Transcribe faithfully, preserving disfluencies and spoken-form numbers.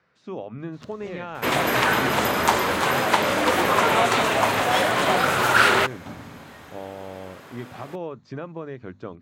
수 없는 손해냐? 어, 이게 과거 지난번의 결정.